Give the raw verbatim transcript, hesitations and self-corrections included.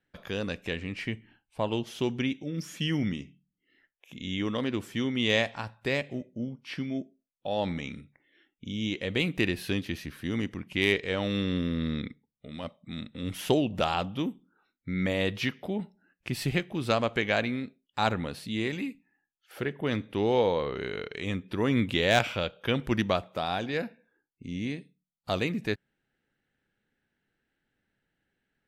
bacana que a gente falou sobre um filme. E o nome do filme é Até o Último Homem. E é bem interessante esse filme porque é um, uma, um soldado médico que se recusava a pegar em armas. E ele frequentou, entrou em guerra, campo de batalha e, além de ter